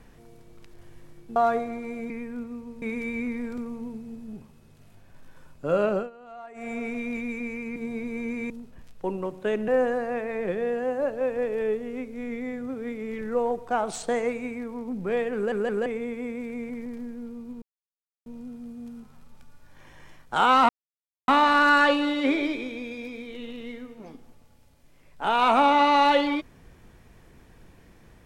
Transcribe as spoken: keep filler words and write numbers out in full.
Por no tener lo que hacer, ay, ay.